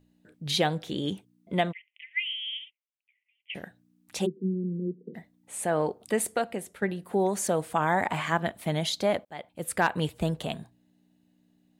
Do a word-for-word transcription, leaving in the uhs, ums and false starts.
junkie. Number three, nature. Taking in nature. So this book is pretty cool so far. I haven't finished it, but it's got me thinking.